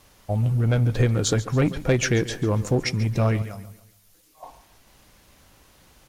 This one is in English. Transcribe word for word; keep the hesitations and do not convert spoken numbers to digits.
remembered him as a great patriot who unfortunately died young.